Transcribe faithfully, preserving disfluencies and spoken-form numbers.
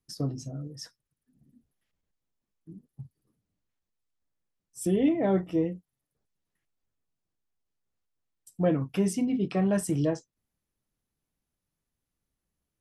actualizado eso. Sí, ok. Bueno, ¿qué significan las siglas